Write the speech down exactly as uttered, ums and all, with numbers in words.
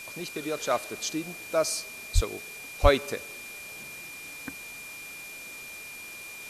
nicht bewirtschaftet. Stimmt das so heute?